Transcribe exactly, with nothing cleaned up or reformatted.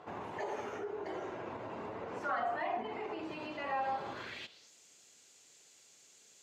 सांस भरने में पीछे की तरफ।